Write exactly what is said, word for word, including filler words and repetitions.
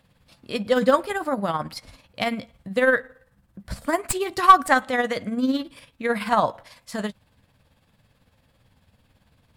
It, don't get overwhelmed. And there are plenty of dogs out there that need your help. So there's